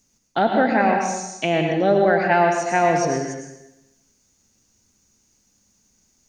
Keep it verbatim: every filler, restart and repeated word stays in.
Upper house and lower house houses.